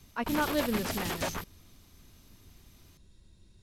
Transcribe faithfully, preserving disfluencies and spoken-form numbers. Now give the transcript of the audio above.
I cannot live in this manner.